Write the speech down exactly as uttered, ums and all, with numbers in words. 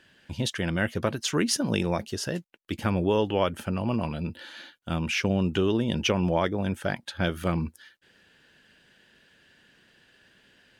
history in America, but it's recently, like you said, become a worldwide phenomenon. And um, Sean Dooley and John Weigel, in fact, have um,